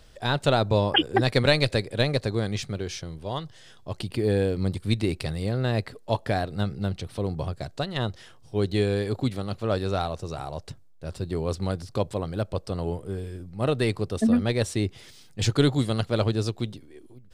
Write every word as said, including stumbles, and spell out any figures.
Általában nekem rengeteg, rengeteg olyan ismerősöm van, akik mondjuk vidéken élnek, akár nem, nem csak falumban, akár tanyán, hogy ők úgy vannak vele, hogy az állat az állat. Tehát, hogy jó, az majd kap valami lepattanó maradékot, azt uh-huh. megeszi, és akkor ők úgy vannak vele, hogy azok úgy, úgy